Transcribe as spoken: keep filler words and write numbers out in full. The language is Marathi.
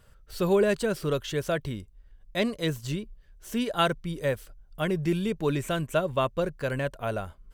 सोहळ्याच्या सुरक्षेसाठी एन.एस.जी., सी.आर.पी.एफ. आणि दिल्ली पोलिसांचा वापर करण्यात आला.